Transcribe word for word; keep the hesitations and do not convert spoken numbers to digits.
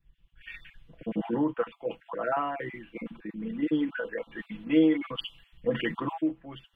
com lutas corporais entre meninas e entre meninos, entre grupos,